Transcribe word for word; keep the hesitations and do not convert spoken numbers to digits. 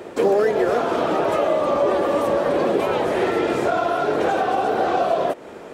Tour in Europe.